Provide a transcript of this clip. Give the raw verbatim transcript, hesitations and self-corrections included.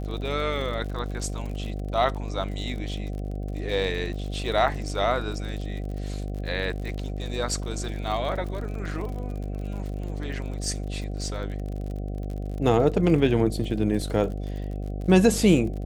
toda aquela questão de estar com os amigos, de, é, de tirar risadas, né, de é, ter que entender as coisas ali na hora. Agora no jogo eu não, não vejo muito sentido, sabe? Não, eu também não vejo muito sentido nisso, cara. Mas assim,